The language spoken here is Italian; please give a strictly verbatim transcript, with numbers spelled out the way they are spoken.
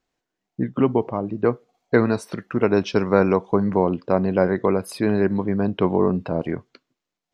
Il globo pallido è una struttura del cervello coinvolta nella regolazione del movimento volontario.